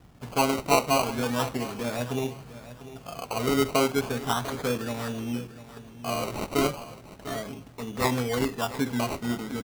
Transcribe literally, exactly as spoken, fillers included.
Components pop out with good muscle with good ethylene. Uh, I really focus and concentrated on uh, stuff. Um, and gaining weight, I took my food with good